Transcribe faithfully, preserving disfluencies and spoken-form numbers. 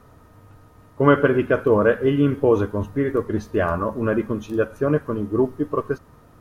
Come predicatore egli impose con spirito cristiano una riconciliazione con i gruppi protestanti.